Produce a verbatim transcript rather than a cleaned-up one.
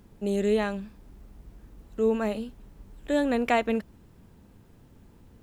นี่หรือยังรู้ไหมเรื่องนั้นกลายเป็น